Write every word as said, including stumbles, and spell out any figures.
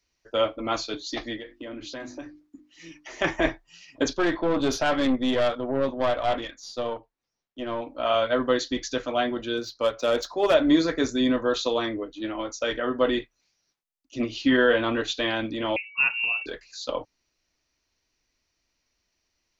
the, the message, see if you, get, you understand it. It's pretty cool just having the, uh, the worldwide audience. So, you know, uh, everybody speaks different languages, but uh, it's cool that music is the universal language. You know, it's like everybody can hear and understand, you know, music. So.